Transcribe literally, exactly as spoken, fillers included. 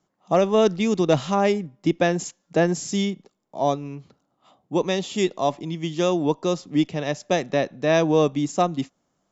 However, due to the high dependency on workmanship of individual workers, we can expect that there will be some